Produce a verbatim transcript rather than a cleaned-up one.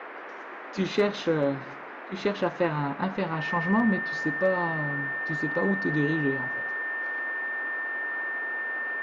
Tu cherches, euh, tu cherches à faire un, à faire un changement, mais tu sais pas, tu sais pas où te diriger en fait.